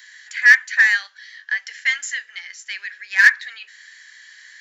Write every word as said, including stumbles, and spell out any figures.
tactile uh, defensiveness. They would react when you